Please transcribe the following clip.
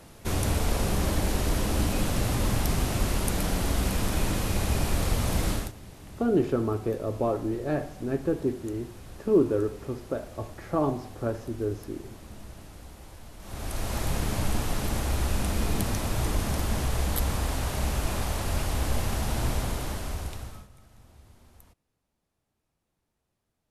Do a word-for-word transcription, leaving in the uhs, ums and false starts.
Furniture market abroad reacts negatively to the prospect of Trump's presidency.